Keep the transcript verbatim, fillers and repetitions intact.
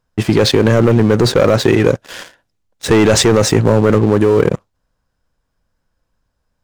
modificaciones a los alimentos se van a seguir, a, seguir haciendo así, es más o menos como yo veo.